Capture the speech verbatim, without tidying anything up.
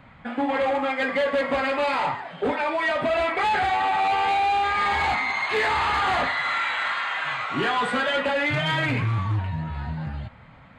Número uno en el gueto en Panamá. Una bulla para Mero. ¡Dios! ¡Ya! ¡Ya os D J!